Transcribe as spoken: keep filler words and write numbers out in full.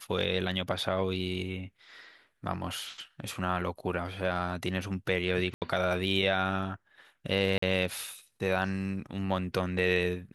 Fue el año pasado y vamos, es una locura. O sea, tienes un periódico cada día, eh, f- te dan un montón de